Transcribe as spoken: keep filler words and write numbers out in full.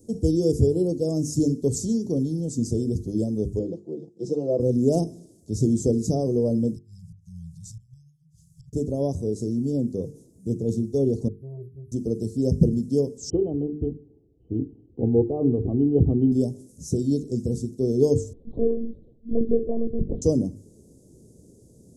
el periodo de febrero quedaban ciento cinco niños sin seguir estudiando después de la escuela. Esa era la realidad que se visualizaba globalmente. Este trabajo de seguimiento de trayectorias y protegidas permitió solamente, ¿sí?, convocando familia a familia, seguir el trayecto de dos muy cercanos a esta zona.